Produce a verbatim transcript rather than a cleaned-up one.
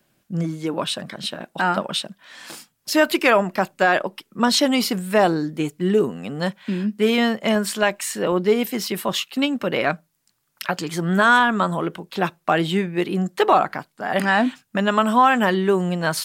nio år sedan kanske, åtta ja. år sedan. Så jag tycker om katter och man känner ju sig väldigt lugn. Mm. Det är ju en slags, och det finns ju forskning på det, att liksom när man håller på och klappar djur, inte bara katter, Nej. men när man har den här lugna